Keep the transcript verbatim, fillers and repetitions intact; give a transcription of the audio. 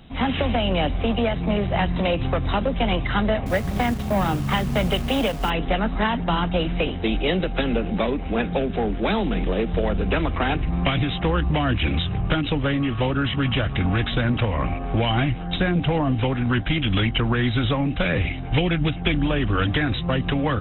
Pennsylvania, C B S News estimates Republican incumbent Rick Santorum has been defeated by Democrat Bob Casey. The independent vote went overwhelmingly for the Democrat. By historic margins, Pennsylvania voters rejected Rick Santorum. Why? Santorum voted repeatedly to raise his own pay, voted with big labor against right to work.